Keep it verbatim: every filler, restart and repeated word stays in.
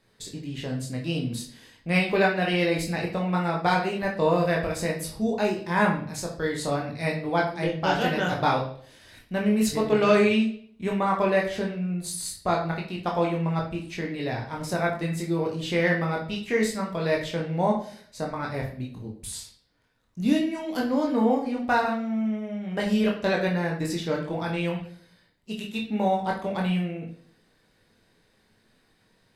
editions na games. Ngayon ko lang na-realize na itong mga bagay na to represents who I am as a person and what I'm passionate about. Namimiss ko tuloy yung mga collections pag nakikita ko yung mga picture nila. Ang sarap din siguro i-share mga pictures ng collection mo sa mga F B groups. Yun yung ano, no? Yung parang mahirap talaga na desisyon kung ano yung ikikip mo at kung ano yung